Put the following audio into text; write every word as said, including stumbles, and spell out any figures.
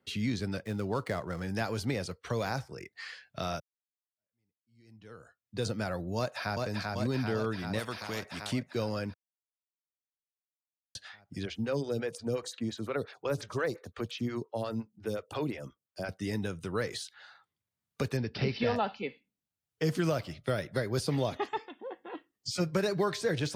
you use in the in the workout room. And that was me as a pro athlete. Uh, you endure. Doesn't matter what happens. What, what, you endure. How, you never how, quit. How, you keep how, going. There's no limits, no excuses, whatever. Well, that's great to put you on the podium at the end of the race. But then to take if you're that, lucky. If you're lucky, right, right, with some luck. So, but it works there. Just